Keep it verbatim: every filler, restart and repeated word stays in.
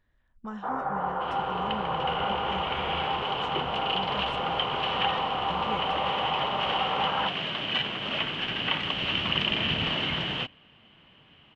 My heart went out to the young lady who